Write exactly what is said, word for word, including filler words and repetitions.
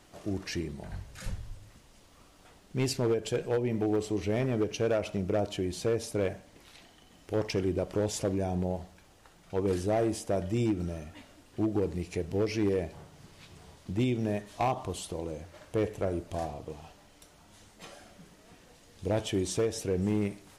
učimo. Mi smo večer, ovim bogosluženjem večerašnjih braćo i sestre počeli da proslavljamo ove zaista divne ugodnike Božije, divne apostole Petra i Pavla. Braćo i sestre, mi